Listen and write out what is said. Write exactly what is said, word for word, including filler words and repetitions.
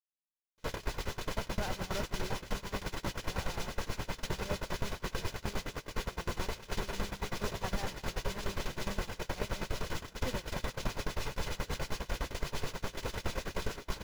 تحط بقى بهارات اللحمة،